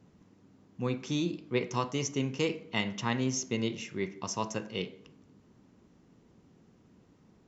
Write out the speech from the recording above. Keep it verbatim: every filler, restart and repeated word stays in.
Mui Kee Red Tortoise Steamed Cake and Chinese Spinach with Assorted Egg